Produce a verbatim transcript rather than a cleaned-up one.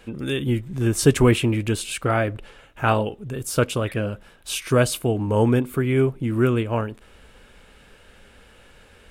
You, the situation you just described, how it's such like a stressful moment for you, you really aren't